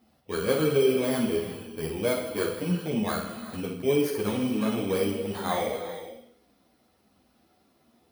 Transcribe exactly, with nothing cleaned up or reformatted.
Wherever they landed, they left their painful marks, and the boys could only run away and howl.